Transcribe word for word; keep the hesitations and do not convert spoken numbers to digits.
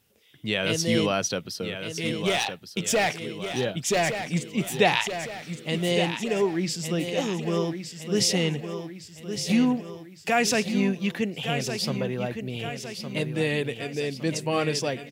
Yeah, that's then, you last episode. Yeah, that's you last yeah, episode. Exactly. Yeah, yeah, exactly. It's, it's that. Exactly. And then, you know, Reese is like, oh, well, listen, you, guys like you, you couldn't handle somebody like me. And then, and then Vince Vaughn is like,